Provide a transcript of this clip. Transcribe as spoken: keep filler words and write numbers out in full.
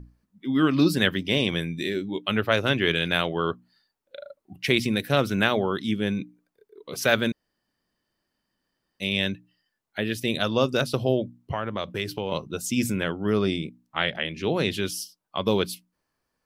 we were losing every game and it, under five hundred, and now we're uh, chasing the Cubs, and now we're even seven. And I just think I love that's the whole part about baseball, the season that really I, I enjoy is just, although it's